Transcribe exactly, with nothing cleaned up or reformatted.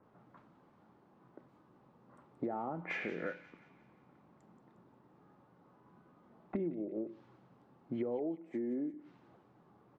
牙齿。第五，邮局。